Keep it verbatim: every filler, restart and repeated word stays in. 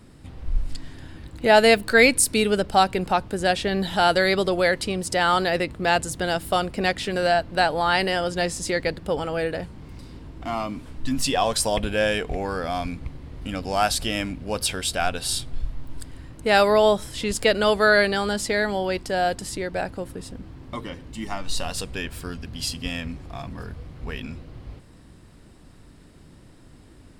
Yeah, they have great speed with the puck and puck possession. Uh, they're able to wear teams down. I think Mads has been a fun connection to that, that line, and it was nice to see her get to put one away today. Um, didn't see Alex Law today or, um, you know, the last game. What's her status? Yeah, we're all, she's getting over an illness here, and we'll wait to, to see her back hopefully soon. Okay. Do you have a status update for the B C game um, or waiting?